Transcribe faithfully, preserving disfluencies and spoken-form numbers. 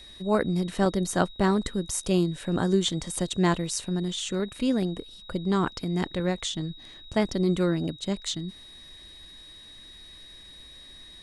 Wharton had felt himself bound to abstain from allusion to such matters from an assured feeling that he could not, in that direction, plant an enduring objection.